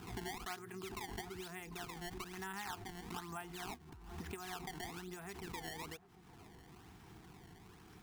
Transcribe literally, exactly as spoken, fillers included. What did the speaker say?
Power button को करके जो है एक बार ओपन कर लेना है आपको अपना मोबाइल जो है। इसके बाद आपका प्रॉब्लम जो है ठीक हो जाएगा।